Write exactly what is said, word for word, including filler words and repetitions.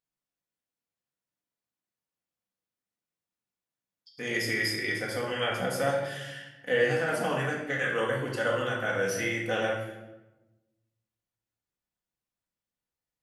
Sí, sí, sí, esas son las salsas, eh, esas salsas bonitas que le provoca escuchar a uno en la tardecita.